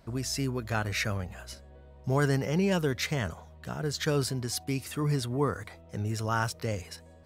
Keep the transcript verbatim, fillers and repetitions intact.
we see what God is showing us. More than any other channel, God has chosen to speak through His Word in these last days.